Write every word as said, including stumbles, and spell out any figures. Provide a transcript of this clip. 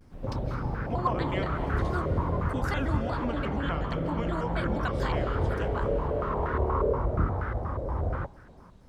พูดมันเนี่ยกูแค่รู้ว่ามันเป็นผู้หญิงแต่กูไม่รู้ว่าเป็นกับใครใช่ปะ